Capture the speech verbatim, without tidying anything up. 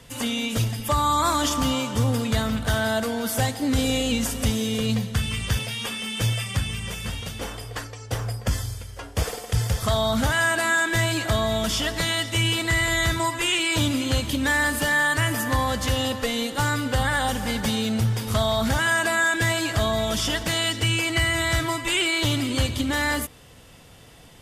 فاش میگویم عروسک نیستی، خواهرم ای عاشق دین مبین، یک نظر از واجه پیغمبر ببین. خواهرم ای عاشق دین مبین، یک نظر